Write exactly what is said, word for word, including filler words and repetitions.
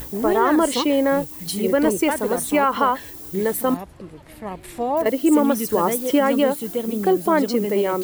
परामर्शेन जीवनस्य समस्याः न सम् तर्हि मम स्वास्थ्याय विकल्पान् चिन्तयामि।